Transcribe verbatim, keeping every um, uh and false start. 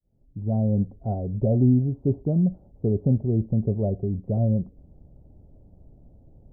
giant uh, deluge system. So essentially think of like a giant